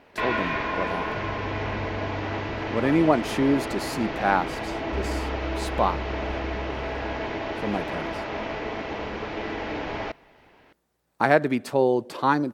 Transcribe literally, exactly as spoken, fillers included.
told them what happened. Would anyone choose to see past this spot from my past? I had to be told time and